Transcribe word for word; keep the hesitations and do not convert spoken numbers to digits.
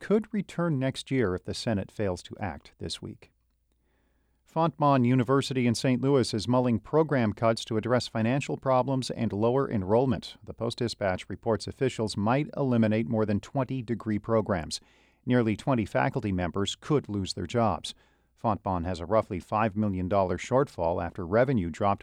could return next year if the Senate fails to act this week. Fontbonne University in Saint Louis is mulling program cuts to address financial problems and lower enrollment. The Post-Dispatch reports officials might eliminate more than twenty degree programs. Nearly twenty faculty members could lose their jobs. Fontbonne has a roughly five million dollars shortfall after revenue dropped